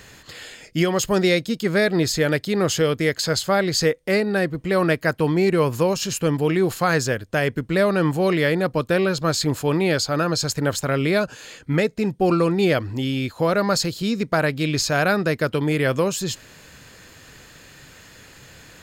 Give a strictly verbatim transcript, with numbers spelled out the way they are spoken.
Η ομοσπονδιακή κυβέρνηση ανακοίνωσε ότι εξασφάλισε ένα επιπλέον εκατομμύριο δόσεις του εμβολίου Pfizer. Τα επιπλέον εμβόλια είναι αποτέλεσμα συμφωνίας ανάμεσα στην Αυστραλία με την Πολωνία. Η χώρα μας έχει ήδη παραγγείλει σαράντα εκατομμύρια δόσεις.